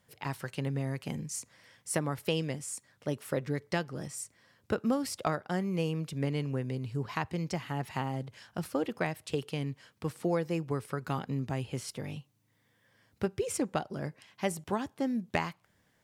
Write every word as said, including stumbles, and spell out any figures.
African Americans. Some are famous, like Frederick Douglass, but most are unnamed men and women who happen to have had a photograph taken before they were forgotten by history. But Bisa Butler has brought them back.